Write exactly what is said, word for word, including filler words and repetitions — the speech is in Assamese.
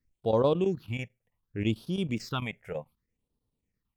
পৰলোক হিত ঋষি বিশ্বামিত্ৰ।